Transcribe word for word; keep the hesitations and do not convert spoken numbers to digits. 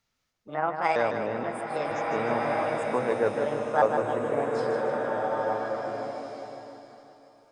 Não vai é, menos que eles tenham um escorregador de água gigante.